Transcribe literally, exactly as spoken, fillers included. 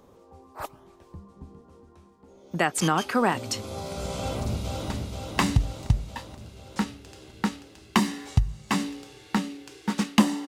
That's not correct.